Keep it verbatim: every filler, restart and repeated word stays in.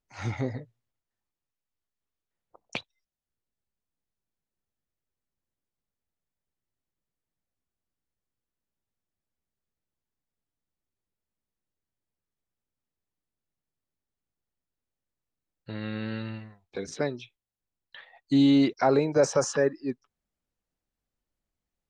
Hum, interessante. E além dessa série,